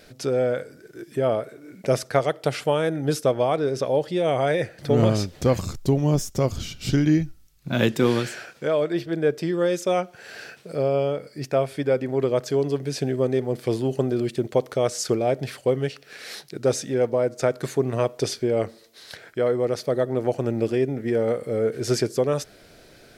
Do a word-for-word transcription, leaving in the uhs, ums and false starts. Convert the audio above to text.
Und, äh, ja, das Charakterschwein Mister Wade ist auch hier. Hi, Thomas. Ja, Tag, Thomas. Tag, Schildi. Hi, Thomas. Ja, und ich bin der T-Racer. Äh, ich darf wieder die Moderation so ein bisschen übernehmen und versuchen, durch den Podcast zu leiten. Ich freue mich, dass ihr beide Zeit gefunden habt, dass wir ja über das vergangene Wochenende reden. Wir, äh, es ist jetzt Donnerstag.